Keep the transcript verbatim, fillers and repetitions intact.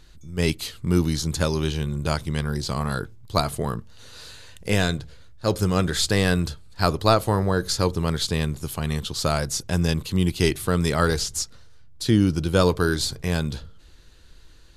make movies and television and documentaries on our platform, and help them understand how the platform works, help them understand the financial sides, and then communicate from the artists to the developers and